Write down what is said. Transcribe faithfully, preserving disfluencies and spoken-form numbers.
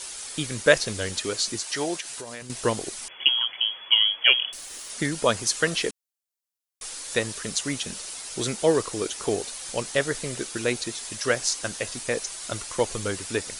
Even better known to us is George Bryan Brummel, who, by his friendship, then Prince Regent, was an oracle at court on everything that related to dress and etiquette and the proper mode of living.